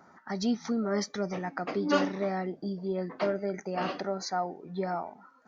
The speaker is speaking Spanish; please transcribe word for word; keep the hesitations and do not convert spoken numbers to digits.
Allí fue maestro de la Capilla Real y director del Teatro São João.